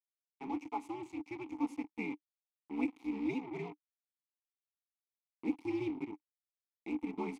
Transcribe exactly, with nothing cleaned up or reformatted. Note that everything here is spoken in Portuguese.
A motivação no sentido de você ter um equilíbrio, um equilíbrio entre dois